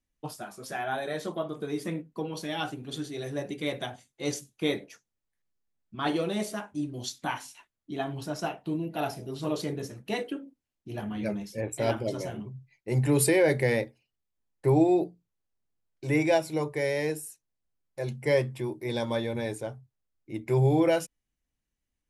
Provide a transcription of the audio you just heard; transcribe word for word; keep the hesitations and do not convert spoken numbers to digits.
cosas. O sea, el aderezo cuando te dicen cómo se hace, incluso si lees la etiqueta, es ketchup, mayonesa y mostaza. Y la mostaza tú nunca la sientes, tú solo sientes el ketchup y la mayonesa. La mostaza no. Inclusive que tú ligas lo que es el ketchup y la mayonesa y tú juras